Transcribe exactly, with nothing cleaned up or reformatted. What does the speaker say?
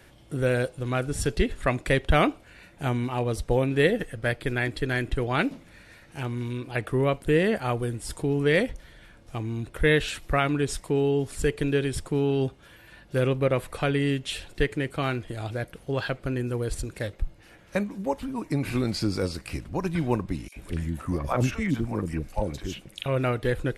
the, the mother city from Cape Town. Um, I was born there back in nineteen ninety-one. Um, I grew up there. I went to school there. Um, creche, primary school, secondary school, little bit of college, Technikon. Yeah, that all happened in the Western Cape. And what were your influences as a kid? What did you want to be when you grew up? I'm sure you didn't want to be a politician. Oh, no, definitely